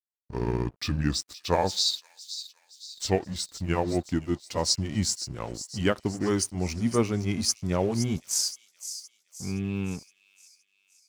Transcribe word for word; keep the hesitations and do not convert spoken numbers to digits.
czym jest czas, co istniało, kiedy czas nie istniał i jak to w ogóle jest możliwe, że nie istniało nic.